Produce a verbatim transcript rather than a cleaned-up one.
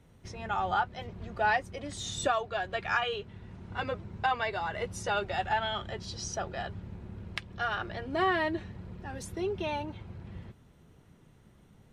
mixing it all up, and you guys, it is so good. Like I I'm a oh my god, it's so good. I don't it's just so good. Um and then I was thinking